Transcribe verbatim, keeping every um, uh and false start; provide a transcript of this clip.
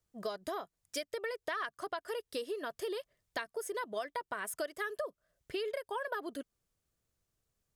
ଗଧ, ଯେତେବେଳେ ତା' ଆଖପାଖରେ କେହି ନଥିଲେ, ତାକୁ ସିନା ବଲ୍‌ଟା ପାସ୍ କରିଥାନ୍ତୁ। ଫିଲ୍ଡରେ କ'ଣ ଭାବୁଥିଲୁ?